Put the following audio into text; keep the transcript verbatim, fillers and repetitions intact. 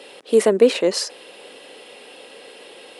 He's ambitious.